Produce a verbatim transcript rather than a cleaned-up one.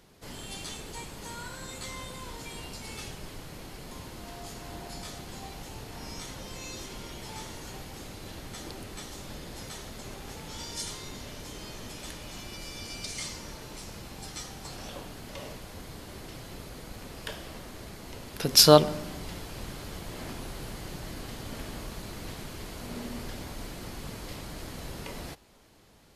في اتصال.